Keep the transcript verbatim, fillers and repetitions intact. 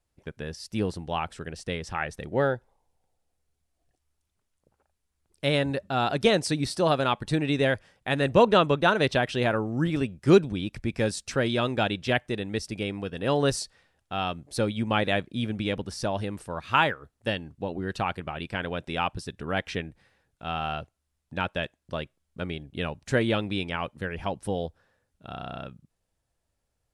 that the steals and blocks were going to stay as high as they were. And uh, again, so you still have an opportunity there. And then Bogdan Bogdanovic actually had a really good week because Trae Young got ejected and missed a game with an illness. Um, so you might have even be able to sell him for higher than what we were talking about. He kind of went the opposite direction. Uh, not that, like, I mean, you know, Trae Young being out, very helpful. Uh,